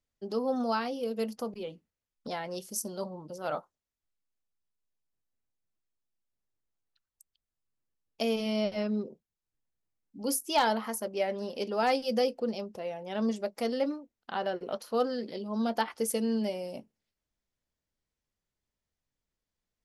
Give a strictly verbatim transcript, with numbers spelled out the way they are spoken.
عندهم وعي غير طبيعي يعني في سنهم بصراحة. آم، بصي على حسب يعني الوعي ده يكون امتى. يعني انا مش بتكلم على الاطفال اللي هم تحت سن